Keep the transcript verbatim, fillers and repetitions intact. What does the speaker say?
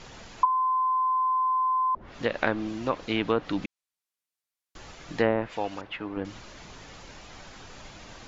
that I'm not able to be there for my children.